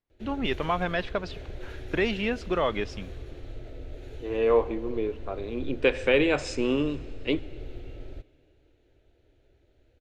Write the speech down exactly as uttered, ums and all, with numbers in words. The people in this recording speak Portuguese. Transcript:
Dormia, tomava remédio e ficava tipo três dias grog, assim. É horrível mesmo, cara. Interfere assim. Em...